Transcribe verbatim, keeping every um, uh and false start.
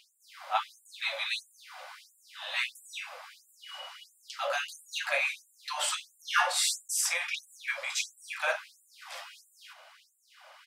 अगर कई दो सौ पाँच सीट के बीच